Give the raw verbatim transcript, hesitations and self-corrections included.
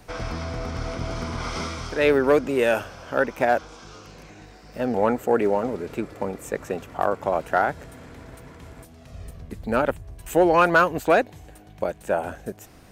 Today we rode the uh, Arctic Cat M one forty-one with a two point six inch Power Claw track. It's not a full-on mountain sled, but uh, it's